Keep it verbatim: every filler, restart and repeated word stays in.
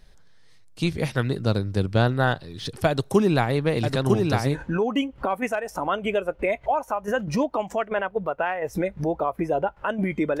كيف احنا بنقدر ندير بالنا فائده كل اللعيبه اللي كانوا كل اللعيبه loading काफी सारे सामान की कर सकते हैं और साथ ही साथ जो कंफर्ट मैंने आपको बताया है इसमें वो काफी ज्यादा अनबीटेबल है।